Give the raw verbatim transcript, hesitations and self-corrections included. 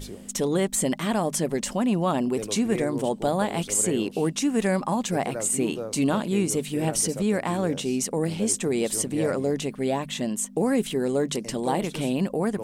To lips in adults over twenty-one with Juvederm Volbella X C or Juvederm Ultra X C. Do not use if you have severe allergies or a history of severe allergic reactions, or if you're allergic to lidocaine or the